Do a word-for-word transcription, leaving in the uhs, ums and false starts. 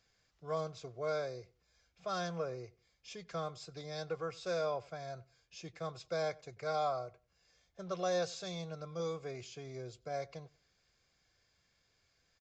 runs away. Finally, she comes to the end of herself and she comes back to God. In the last scene in the movie, she is back in